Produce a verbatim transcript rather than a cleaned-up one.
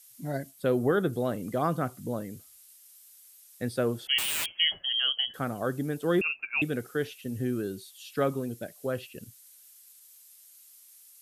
Right. So we're to blame. God's not to blame. And so kind of arguments, or even, even a Christian who is struggling with that question,